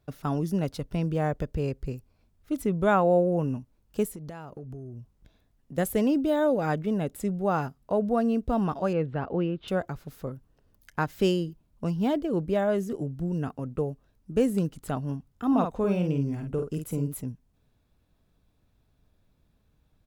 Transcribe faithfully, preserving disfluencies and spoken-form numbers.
fan wo na chepen biara pepepe fiti bra wo no kesi da obo da sani biara wa adwe na tibo a obo nyimpa ma oyeza oyecher afofor afei ohia de obiara zi obu na odo bezin kita ho ama koren nuado etintim